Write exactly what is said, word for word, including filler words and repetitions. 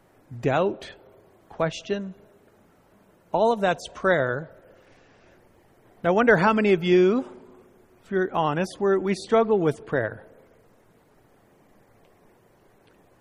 doubt, question. All of that's prayer. Now, I wonder how many of you, if you're honest, we're, we struggle with prayer.